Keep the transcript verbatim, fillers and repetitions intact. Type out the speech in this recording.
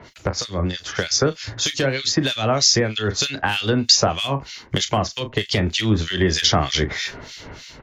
personne va venir toucher à ça. Ceux qui auraient aussi de la valeur, c'est Anderson, Allen puis Savard, mais je pense pas que Kent Hughes veut les échanger.